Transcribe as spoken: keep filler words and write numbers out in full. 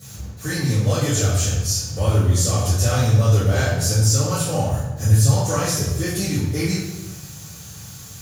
Premium luggage options, buttery soft Italian leather bags, and so much more. And it's all priced at fifty to eighty